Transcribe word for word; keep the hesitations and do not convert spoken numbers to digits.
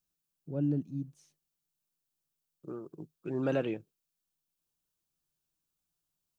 ولا الايدز؟ مم، الملاريا.